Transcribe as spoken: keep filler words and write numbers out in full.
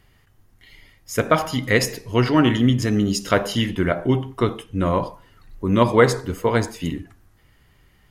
Sa partie est rejoint les limites administratives de la Haute-Côte-Nord au nord-ouest de Forestville.